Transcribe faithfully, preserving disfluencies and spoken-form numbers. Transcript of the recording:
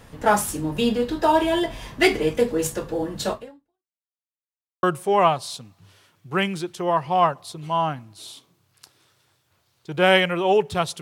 Nel prossimo video tutorial vedrete questo poncio. Word for us and brings it to our hearts and minds. Today, under the Old Testament,